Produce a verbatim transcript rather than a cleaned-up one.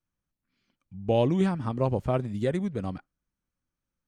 بالوی هم همراه با فرد دیگری بود به نام